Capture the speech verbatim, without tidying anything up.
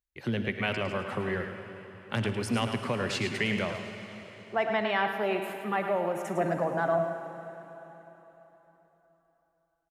the Olympic medal of her career, and it was not the colour she had dreamed of. Like many athletes, my goal was to win the gold medal.